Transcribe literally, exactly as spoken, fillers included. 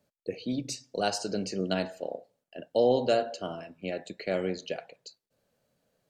The heat lasted until nightfall, and all that time he had to carry his jacket.